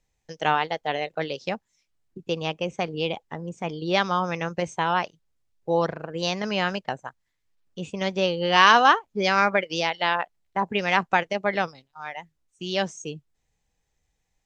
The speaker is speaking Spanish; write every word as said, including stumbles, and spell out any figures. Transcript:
entraba a la tarde al colegio y tenía que salir, a mi salida más o menos empezaba y corriendo me iba a mi casa. Y si no llegaba, yo ya me perdía la- las primeras partes por lo menos, ahora sí o sí.